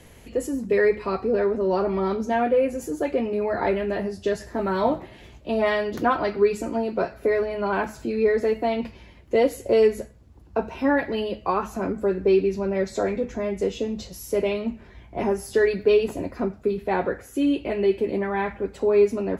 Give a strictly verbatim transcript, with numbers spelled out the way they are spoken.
This is very popular with a lot of moms nowadays. This is like a newer item that has just come out, and not like recently, but fairly in the last few years, I think. This is apparently awesome for the babies when they're starting to transition to sitting. It has a sturdy base and a comfy fabric seat, and they can interact with toys when they're